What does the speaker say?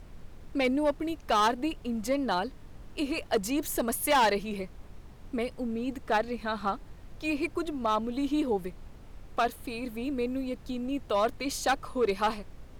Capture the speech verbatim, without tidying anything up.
ਮੈਨੂੰ ਆਪਣੀ ਕਾਰ ਦੇ ਇੰਜਣ ਨਾਲ ਇਹ ਅਜੀਬ ਸਮੱਸਿਆ ਆ ਰਹੀ ਹੈ। ਮੈਂ ਉਮੀਦ ਕਰ ਰਿਹਾ ਹਾਂ ਕੀ ਇਹ ਕੁੱਝ ਮਾਮੂਲੀ ਹੀ ਹੋਵੇ, ਪਰ ਫਿਰ ਵੀ ਮੈਨੂੰ ਯਕੀਨੀ ਤੌਰ 'ਤੇ ਸ਼ੱਕ ਹੋ ਰਿਹਾ ਹੈ।